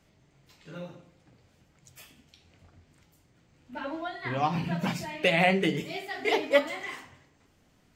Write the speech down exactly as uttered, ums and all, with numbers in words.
चलो बाबू बोल ना स्टैंड है।